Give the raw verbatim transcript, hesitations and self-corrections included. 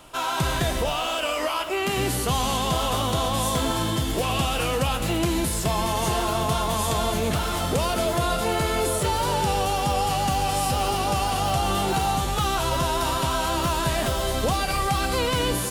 What a rotten song. What a rotten song. What a rotten song. Oh my. What a rotten